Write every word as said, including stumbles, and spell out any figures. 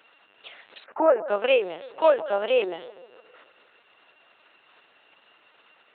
Сколько время? Сколько время?